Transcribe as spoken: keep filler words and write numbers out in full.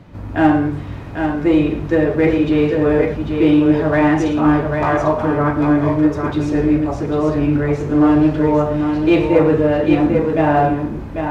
Um, um, the the refugees were refugees being were harassed being by, by ultra-right wing movements, which is certainly a possibility in Greece at the moment, or if there was a if there was a